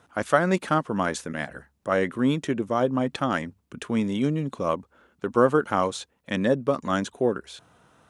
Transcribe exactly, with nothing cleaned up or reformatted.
I finally compromised the matter by agreeing to divide my time between the Union Club, the Brevoort House, and Ned Buntline's quarters.